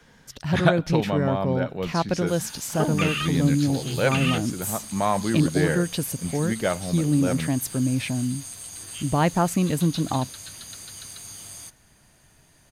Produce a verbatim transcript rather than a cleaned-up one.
heteropatriarchal, capitalist, said, settler, colonial violence Mom, we in were order to support we got home healing and transformation. Bypassing isn't an option.